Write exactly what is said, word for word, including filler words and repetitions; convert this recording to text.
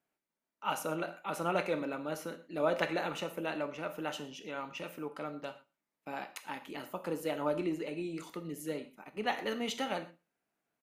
اصل اصل انا لك إيه، لما مثلا لو قالت لك لا مش هقفل، لا لو مش هقفل عشان ش- يعني مش هقفل والكلام ده، فاكيد هتفكر ازاي؟ يعني هو هيجي لي، هيجي يخطبني ازاي؟ فاكيد لازم يشتغل.